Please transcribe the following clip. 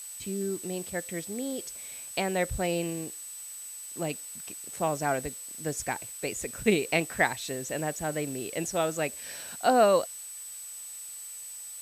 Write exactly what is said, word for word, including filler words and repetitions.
two main characters meet, and their plane like g- falls out of the, the sky basically and crashes, and that's how they meet. And so I was like, oh,